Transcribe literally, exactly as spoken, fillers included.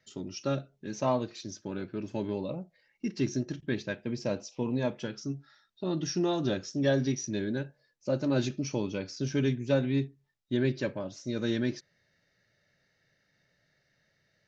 Sonuçta e, sağlık için spor yapıyoruz hobi olarak. Gideceksin kırk beş dakika, bir saat sporunu yapacaksın. Sonra duşunu alacaksın, geleceksin evine. Zaten acıkmış olacaksın. Şöyle güzel bir yemek yaparsın ya da yemek